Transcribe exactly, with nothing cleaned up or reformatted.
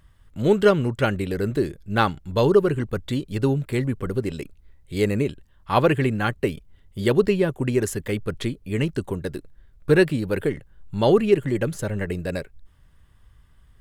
மூன்றாம் நூற்றாண்டிலிருந்து நாம் பௌரவர்கள் பற்றி எதுவும் கேள்விப்படுவதில்லை, ஏனெனில் அவர்களின் நாட்டை யவுதேயா குடியரசு கைப்பற்றி இணைத்துக் கொண்டது, பிறகு இவர்கள் மௌரியர்களிடம் சரணடைந்தனர்.